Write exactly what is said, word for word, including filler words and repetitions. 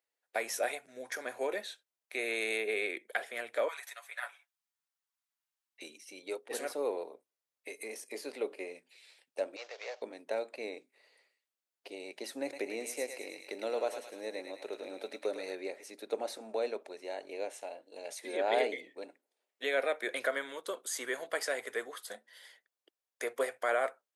paisajes mucho mejores que al fin y al cabo el destino final. Sí, sí, yo por eso, eso es, eso es lo que también te había comentado, que, que, que es una experiencia que, que no lo vas a tener en otro, en otro tipo de medio de viaje. Si tú tomas un vuelo, pues ya llegas a la ciudad sí, y bueno. Llega rápido. En cambio en moto, si ves un paisaje que te guste, te puedes parar